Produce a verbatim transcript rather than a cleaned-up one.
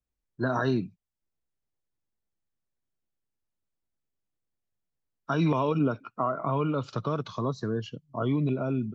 لا عيب. ايوه هقول لك ع- هقول لك افتكرت خلاص يا باشا، عيون القلب.